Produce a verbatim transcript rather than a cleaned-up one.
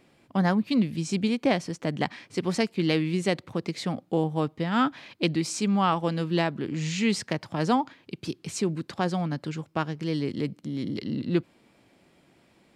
On n'a aucune visibilité à ce stade-là. C'est pour ça que le visa de protection européen est de six mois renouvelable jusqu'à trois ans. Et puis, si au bout de trois ans, on n'a toujours pas réglé les, les, les, le